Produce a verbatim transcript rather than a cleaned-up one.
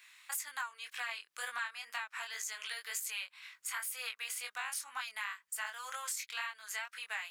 सोनावनिफ्राय बोरमा मेन्दा फालोजों लोगोसे सासे बेसेबा समायना जारौरौ सिख्ला नुजाफैबाय।